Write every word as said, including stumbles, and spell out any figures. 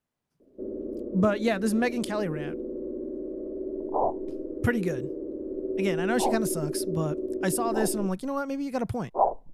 But yeah, this Megyn Kelly rant, pretty good. Again, I know she kind of sucks, but I saw this and I'm like, you know what? Maybe you got a point.